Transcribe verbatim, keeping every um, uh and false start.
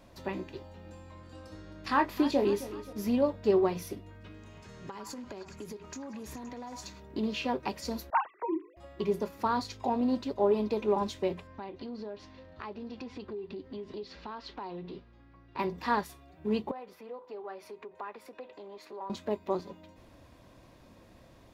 transparently. Third feature is zero K Y C. Bison Pay is a true decentralized initial exchange. It is the first community-oriented launchpad where users' identity security is its first priority, and thus required zero K Y C to participate in its launchpad project.